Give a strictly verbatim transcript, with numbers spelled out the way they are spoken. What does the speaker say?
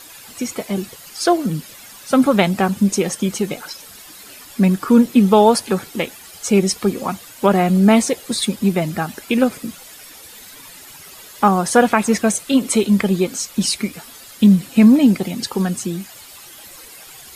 Sidst af alt solen, som får vanddampen til at stige til værs. Men kun i vores luftlag tættest på jorden, hvor der er en masse usynlig vanddamp i luften. Og så er der faktisk også en til ingrediens i skyer. En hemmelig ingrediens, kunne man sige.